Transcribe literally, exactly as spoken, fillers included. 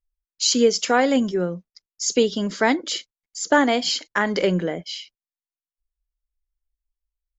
She is trilingual, speaking French, Spanish and English.